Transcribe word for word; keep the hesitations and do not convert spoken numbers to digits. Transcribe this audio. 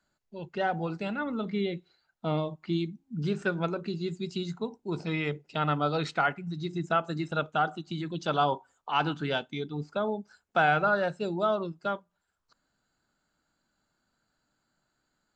वो क्या बोलते हैं ना, मतलब कि ये अ, कि जिस मतलब कि जिस भी चीज को उसे क्या नाम है, अगर स्टार्टिंग से जिस हिसाब से जिस रफ्तार से चीजों को चलाओ आदत हो जाती है, तो उसका वो पैदा जैसे हुआ और उसका